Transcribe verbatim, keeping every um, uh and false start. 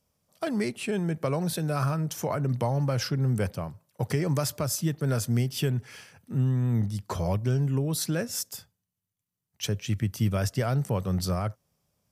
Ein Mädchen mit Ballons in der Hand vor einem Baum bei schönem Wetter. Okay, und was passiert, wenn das Mädchen mh, die Kordeln loslässt? ChatGPT weiß die Antwort und sagt,